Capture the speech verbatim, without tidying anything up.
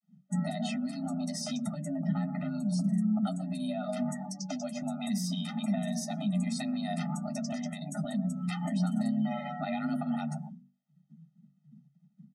that you really want me to see put in the time codes of the video, what you want me to see, because, I mean, if you're sending me a, like a thirty minute clip or something, like, I don't know if I'm gonna have